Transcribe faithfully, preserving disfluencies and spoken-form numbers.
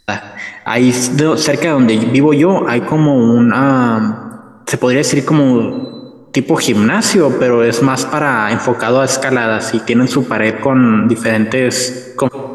Ahí cerca de donde vivo yo hay como una, se podría decir como tipo gimnasio, pero es más para enfocado a escaladas y tienen su pared con diferentes... Con